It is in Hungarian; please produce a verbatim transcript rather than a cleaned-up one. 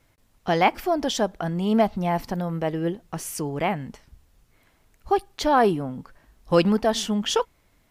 A legfontosabb a német nyelvtanon belül a szórend. Hogy csaljunk, hogy mutassunk sok